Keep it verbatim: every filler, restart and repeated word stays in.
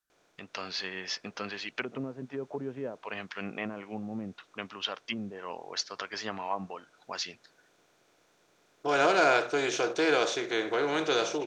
Entonces, entonces sí, pero tú no has sentido curiosidad, por ejemplo, en, en algún momento, por ejemplo, usar Tinder o, o esta otra que se llama Bumble o así. Bueno, ahora estoy soltero, así que en cualquier momento la uso.